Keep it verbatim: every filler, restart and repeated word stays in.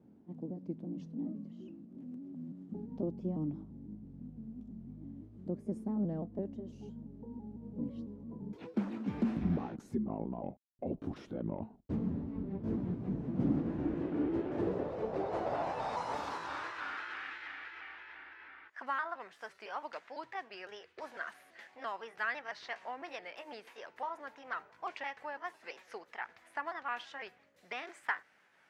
A koga ti to ništa ne vidiš? To ti je ono. Dok se sam ne opečeš, ništa. Maksimalno opušteno. Hvala vam što ste ovoga puta bili uz nas. Novo izdanje vaše omiljene emisije o poznatima očekuje vas već sutra. Samo na vašoj D M Sun.